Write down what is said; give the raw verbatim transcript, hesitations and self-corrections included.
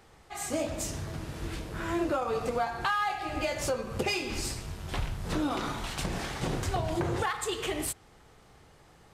That's it. I'm going to where I can get some peace. Oh, ratty cons-